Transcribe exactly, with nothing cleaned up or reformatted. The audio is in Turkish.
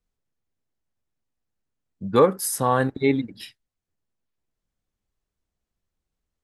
Dört saniyelik.